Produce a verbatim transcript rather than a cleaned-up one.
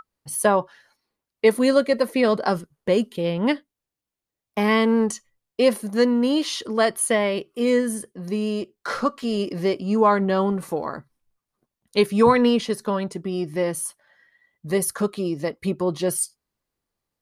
So if we look at the field of baking, and if the niche, let's say, is the cookie that you are known for, if your niche is going to be this, this cookie that people just